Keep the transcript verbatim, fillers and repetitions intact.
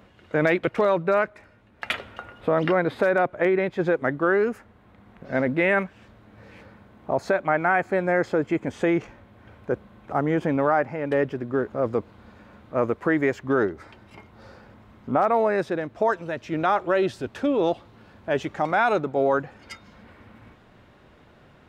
an eight by twelve duct. So I'm going to set up eight inches at my groove. And again, I'll set my knife in there so that you can see that I'm using the right hand edge of the, gro of the, of the previous groove. Not only is it important that you not raise the tool as you come out of the board,